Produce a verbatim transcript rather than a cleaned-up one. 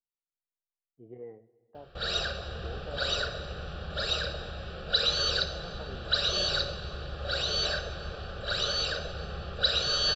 이게 딱 내가 생각하고 있는 시기는